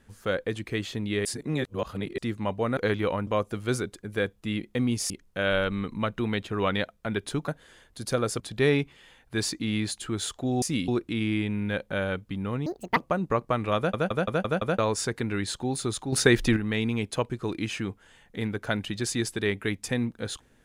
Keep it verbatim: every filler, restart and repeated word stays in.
For education year, Steve Mabona earlier on about the visit that the M E C um, Matume Cherwane undertook to tell us up today. This is to a school in uh, Benoni, Brakpan, Brakpan rather, other, other, other, other, other secondary school. So school safety remaining a topical issue in the country. Just yesterday, grade ten uh,